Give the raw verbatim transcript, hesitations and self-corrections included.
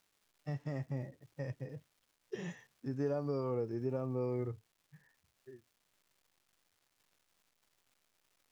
Estoy tirando duro, estoy tirando duro.